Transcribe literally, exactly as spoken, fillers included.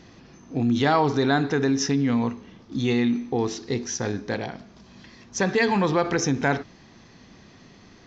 Humillaos delante del Señor y Él os exaltará. Santiago nos va a presentar